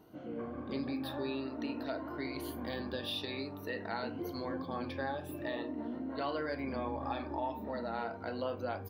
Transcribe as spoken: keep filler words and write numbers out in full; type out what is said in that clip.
in between the cut crease and the shades. It adds more contrast, and y'all already know I'm all for that. I love that